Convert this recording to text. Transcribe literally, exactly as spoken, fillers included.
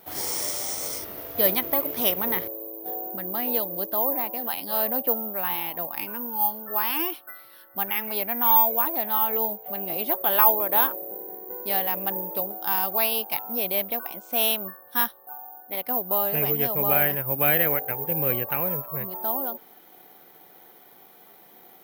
Giờ nhắc tới cũng thèm á nè. Mình mới dùng bữa tối ra các bạn ơi. Nói chung là đồ ăn nó ngon quá. Mình ăn bây giờ nó no quá trời no luôn. Mình nghĩ rất là lâu rồi đó. Giờ là mình trụng, à, quay cảnh về đêm cho các bạn xem ha. Đây là cái hồ bơi, các Đây bạn thấy hồ hồ bơi bơi nè. nè, hồ bơi đây hoạt động tới mười giờ tối nè các bạn. mười giờ tối luôn.